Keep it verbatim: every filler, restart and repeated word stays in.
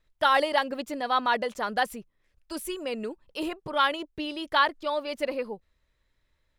ਕਾਲੇ ਰੰਗ ਵਿੱਚ ਨਵਾਂ ਮਾਡਲ ਚਾਹੁੰਦਾ ਸੀ। ਤੁਸੀਂ ਮੈਨੂੰ ਇਹ ਪੁਰਾਣੀ ਪੀਲੀ ਕਾਰ ਕਿਉਂ ਵੇਚ ਰਹੇ ਹੋ?